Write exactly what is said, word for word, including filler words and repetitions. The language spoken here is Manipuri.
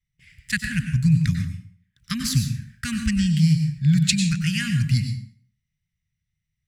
ꯆꯠꯊꯔꯛꯄꯒꯨꯝ ꯇꯧꯏ ꯑꯃꯁꯨꯡ ꯀꯝꯄꯅꯤꯒꯤ ꯂꯨꯆꯤꯡꯕ ꯑꯌꯥꯝꯕꯗꯤ